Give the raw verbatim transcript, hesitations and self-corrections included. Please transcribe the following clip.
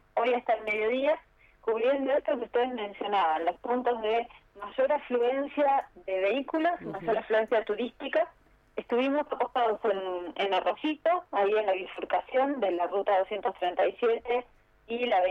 hoy hasta el mediodía, cubriendo esto que ustedes mencionaban, los puntos de mayor afluencia de vehículos, uh-huh. mayor afluencia turística. Estuvimos apostados en, en Arroyito, ahí en la bifurcación de la ruta doscientos treinta y siete y la